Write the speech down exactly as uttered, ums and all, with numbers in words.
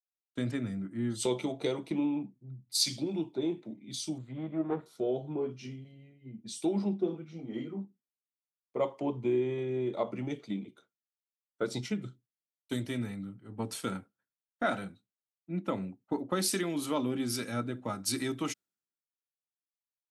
Tô entendendo. E Só que eu quero que num segundo tempo isso vire uma forma de estou juntando dinheiro para poder abrir minha clínica. Faz sentido? tô entendendo, eu boto fé. Cara, então, qu quais seriam os valores, eh, adequados? Eu tô